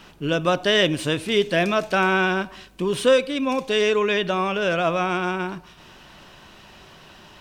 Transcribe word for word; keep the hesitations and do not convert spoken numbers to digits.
Le baptême se fit un matin, tous ceux qui montaient roulaient dans le ravin.